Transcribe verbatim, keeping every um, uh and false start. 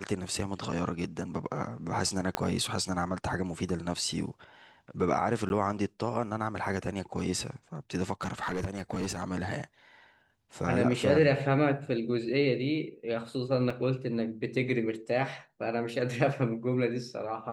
حالتي النفسية متغيرة جدا، ببقى بحس ان انا كويس وحاسس ان انا عملت حاجة مفيدة لنفسي، وببقى عارف اللي هو عندي الطاقة ان انا اعمل حاجة تانية كويسة، فابتدي افكر في حاجة تانية كويسة اعملها يعني. انا فلا مش قادر فعلا. افهمك في الجزئيه دي، خصوصا انك قلت انك بتجري مرتاح، فانا مش قادر افهم الجمله دي الصراحه.